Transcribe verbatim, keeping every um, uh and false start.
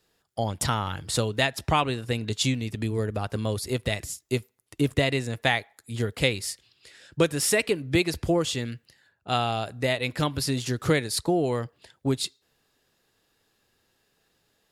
on time. So that's probably the thing that you need to be worried about the most, if that's if if that is in fact your case. But the second biggest portion uh, that encompasses your credit score, which